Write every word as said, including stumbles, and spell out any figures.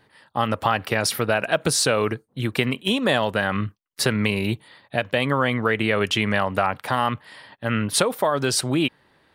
on the podcast for that episode, you can email them to me at bangarangradio at gmail dot com. And so far this week,